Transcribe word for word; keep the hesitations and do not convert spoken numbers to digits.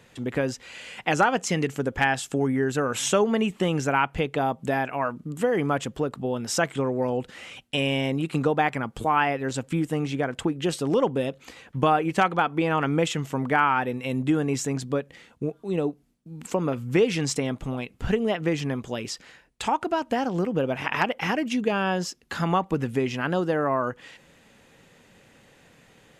Because as I've attended for the past four years, there are so many things that I pick up that are very much applicable in the secular world, and you can go back and apply it. There's a few things you got to tweak just a little bit, but you talk about being on a mission from God and, and doing these things, but, you know, from a vision standpoint, putting that vision in place. Talk about that a little bit, about how, how did you guys come up with the vision? I know there are